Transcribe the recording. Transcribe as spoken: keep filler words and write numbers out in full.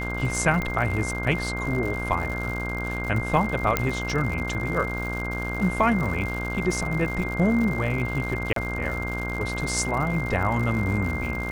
he sat by his ice-cool fire and thought about his journey to the Earth, and finally he decided the only way he could get there was to slide down a moonbeam.